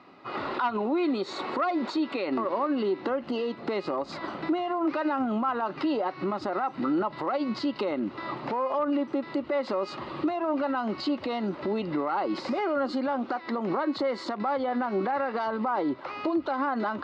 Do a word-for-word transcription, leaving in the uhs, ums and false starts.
Ang Winnie's Fried Chicken for only thirty-eight pesos, meron ka ng malaki at masarap na fried chicken. For only fifty pesos, meron ka ng chicken with rice. Meron na silang tatlong branches sa bayan ng Daraga Albay. Puntahan ang